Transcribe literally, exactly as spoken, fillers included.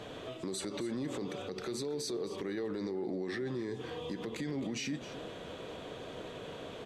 Но святой Нифонт отказался от проявленного уважения и покинул учить.